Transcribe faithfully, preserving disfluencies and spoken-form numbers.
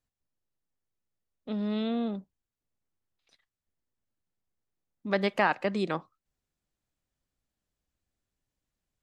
อืมบรรยากาศก็ดีเนาะ